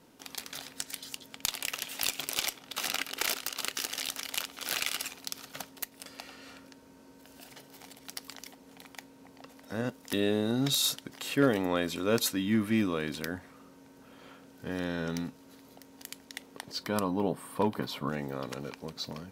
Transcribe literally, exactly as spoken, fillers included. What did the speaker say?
That is the curing laser. That's the U V laser. And it's got a little focus ring on it, it looks like.